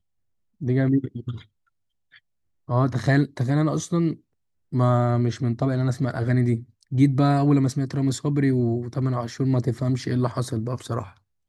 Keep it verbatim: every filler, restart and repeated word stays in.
دي جميلة. اه، تخيل تخيل انا اصلا ما مش من طبعي ان انا اسمع الاغاني دي. جيت بقى اول ما سمعت رامي صبري وتامر عاشور، ما تفهمش ايه اللي حصل بقى بصراحة.